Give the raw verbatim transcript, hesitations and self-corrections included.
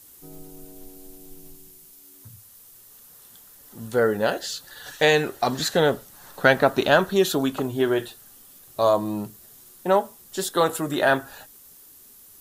Very nice. And I'm just going to crank up the amp here so we can hear it, um, you know, just going through the amp.